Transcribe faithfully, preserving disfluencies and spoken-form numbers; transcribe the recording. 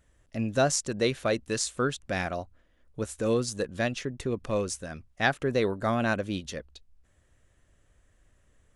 And thus did they fight this first battle with those that ventured to oppose them after they were gone out of Egypt.